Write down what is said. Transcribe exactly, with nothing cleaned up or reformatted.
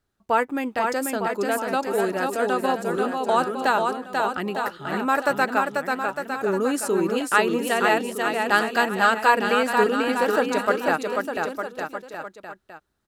अपार्टमेंटाच्या संकुलांतलो कोयराचो डबो बुडून ओतता आनी घाण मारता ताका. कोणूय सोयरीं आयलीं जाल्यार तांकां नाकार लेंस धरून भितर सरचें पडटा.